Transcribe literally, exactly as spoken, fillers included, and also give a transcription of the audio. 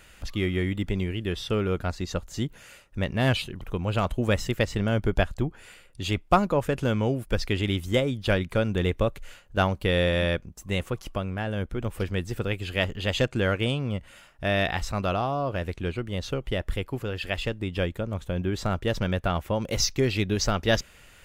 Parce qu'il y a, il y a eu des pénuries de ça là, quand c'est sorti. Maintenant, je, en tout cas, moi, j'en trouve assez facilement un peu partout. J'ai pas encore fait le move parce que j'ai les vieilles Joy-Con de l'époque. Donc, euh, des fois, qui pognent mal un peu. Donc, faut, je me dis, il faudrait que je ra- j'achète le ring euh, à cent dollars avec le jeu, bien sûr. Puis après coup, il faudrait que je rachète des Joy-Con. Donc, c'est un deux cents dollars me mettre en forme. Est-ce que j'ai deux cents dollars